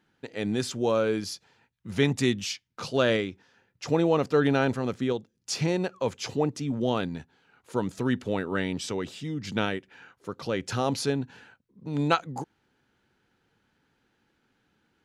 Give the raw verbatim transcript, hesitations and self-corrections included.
And this was vintage Klay, twenty-one of thirty-nine from the field, ten of twenty-one from three-point range. So a huge night for Klay Thompson. Not